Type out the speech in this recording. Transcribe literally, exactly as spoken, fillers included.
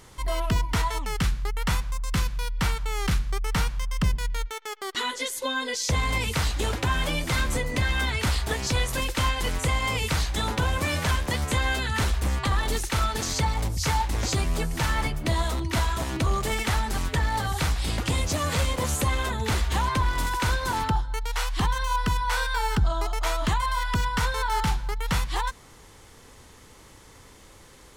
I just wanna shake your body down tonight. A chance we gotta take. Don't worry about the time. I just wanna shake, shake, shake your body now, now. Move it on the floor. Can't you hear the sound? Oh, oh, oh, oh, oh, oh, oh.